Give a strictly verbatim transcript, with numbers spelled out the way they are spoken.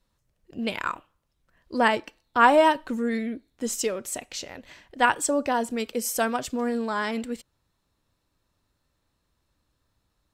now. Like, I outgrew the sealed section. That's Orgasmic is so much more in line with